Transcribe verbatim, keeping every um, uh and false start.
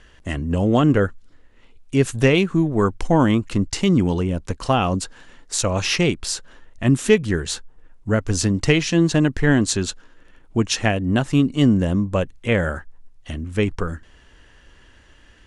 And no wonder. If they who were poring continually at the clouds saw shapes and figures, representations and appearances, which had nothing in them but air and vapor.